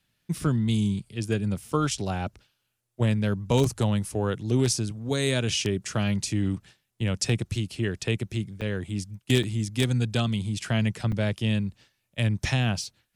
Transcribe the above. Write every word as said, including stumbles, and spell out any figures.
for me is that in the first lap, when they're both going for it, Lewis is way out of shape trying to, you know, take a peek here, take a peek there. He's he's given the dummy. He's trying to come back in and pass.